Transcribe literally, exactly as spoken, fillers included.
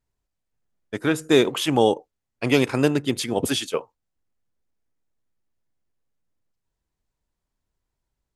네, 그랬을 때 혹시 뭐 안경이 닿는 느낌 지금 없으시죠?